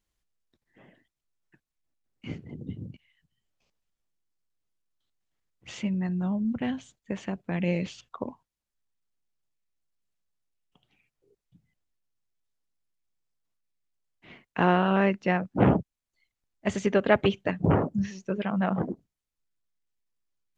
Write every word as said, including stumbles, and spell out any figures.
Si me nombras, desaparezco. Ah, ya. Necesito otra pista. Necesito otra. No.